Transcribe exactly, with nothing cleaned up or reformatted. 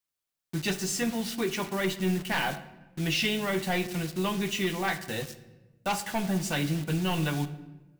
With just a simple switch operation in the cab, the machine rotates on its longitudinal axis, thus compensating for non-level